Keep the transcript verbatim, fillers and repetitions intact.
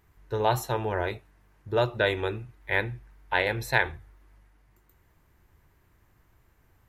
The Last Samurai, Blood Diamond, and I Am Sam.